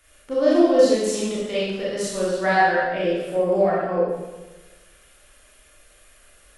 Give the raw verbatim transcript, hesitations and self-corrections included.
The little wizard seemed to think that this was rather a forlorn hope.